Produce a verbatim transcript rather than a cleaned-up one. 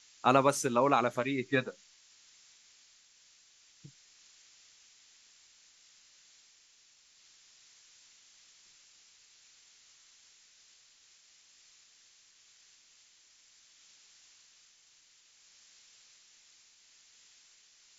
انا بس اللي اقول على فريقي كده.